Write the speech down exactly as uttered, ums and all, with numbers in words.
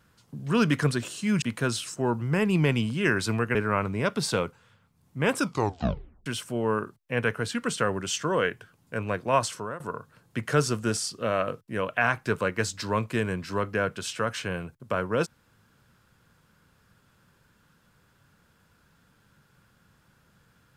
really becomes a huge, because for many, many years, and we're going to later on in the episode, Manson posters for Antichrist Superstar were destroyed and like lost forever because of this, uh, you know, act of, I guess, drunken and drugged out destruction by residents.